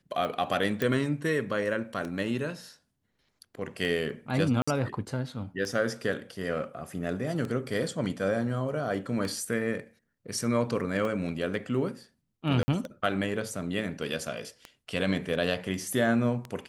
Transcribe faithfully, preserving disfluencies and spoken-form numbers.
A- aparentemente va a ir al Palmeiras porque ya Ay, no lo sabes había que, escuchado eso. ya sabes que, que a final de año, creo que es, o a mitad de año ahora, hay como este, este nuevo torneo de Mundial de Clubes, donde va a Ujú. estar Palmeiras también, entonces ya sabes, quiere meter allá a Cristiano